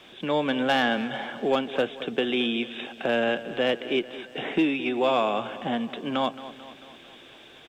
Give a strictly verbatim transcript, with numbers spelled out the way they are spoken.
Norman Lamb wants us to believe uh, that it's who you are and not